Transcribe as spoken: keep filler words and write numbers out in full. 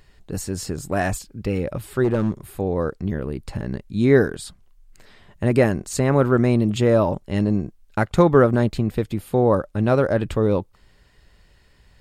This is his last day of freedom for nearly ten years. And again, Sam would remain in jail, and in October of nineteen fifty-four, another editorial